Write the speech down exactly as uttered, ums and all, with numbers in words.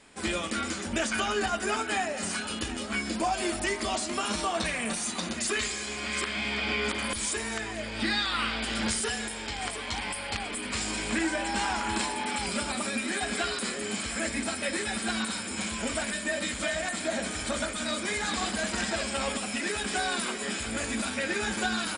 ¡Estos ladrones! ¡Políticos mamones! ¡Sí! ¡Sí! ¡Yeah! ¡Sí! ¡Libertad! ¡Nada más de libertad! ¡Recita de libertad! ¡Una gente diferente! ¡Sos hermanos, digamos, de libertad! ¡Libertad! ¡Recita de libertad!